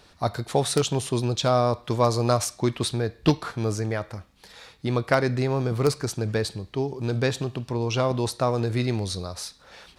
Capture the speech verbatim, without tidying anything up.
А какво всъщност означава това за нас, които сме тук на земята? И макар и да имаме връзка с небесното, небесното продължава да остава невидимо за нас.